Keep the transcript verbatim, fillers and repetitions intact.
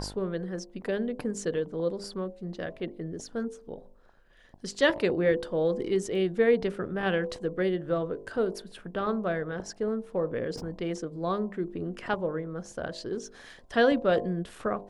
spokeswoman has begun to consider the little smoking jacket indispensable. This jacket, we are told, is a very different matter to the braided velvet coats which were donned by our masculine forebears in the days of long drooping cavalry mustaches, tightly buttoned frock